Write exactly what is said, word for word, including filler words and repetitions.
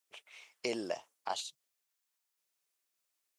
إلا عشان